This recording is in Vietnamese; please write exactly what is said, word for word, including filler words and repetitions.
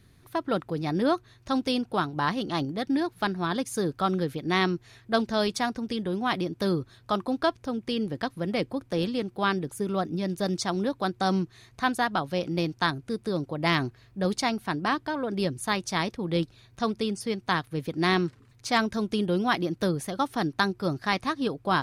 pháp luật của nhà nước, thông tin quảng bá hình ảnh đất nước, văn hóa, lịch sử, con người Việt Nam. Đồng thời, trang thông tin đối ngoại điện tử còn cung cấp thông tin về các vấn đề quốc tế liên quan được dư luận nhân dân trong nước quan tâm, tham gia bảo vệ nền tảng tư tưởng của Đảng, đấu tranh phản bác các luận điểm sai trái thù địch, thông tin xuyên tạc về Việt Nam. Trang thông tin đối ngoại điện tử sẽ góp phần tăng cường khai thác hiệu quả